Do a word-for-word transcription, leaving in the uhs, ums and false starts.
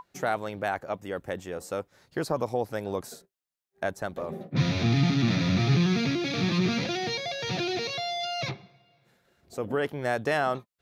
traveling back up the arpeggio. So here's how the whole thing looks at tempo. So breaking that down,